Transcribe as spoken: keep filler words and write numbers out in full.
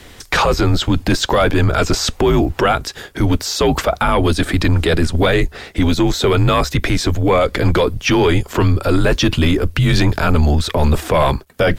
Cousins would describe him as a spoiled brat who would sulk for hours if he didn't get his way. He was also a nasty piece of work and got joy from allegedly abusing animals on the farm. Uh,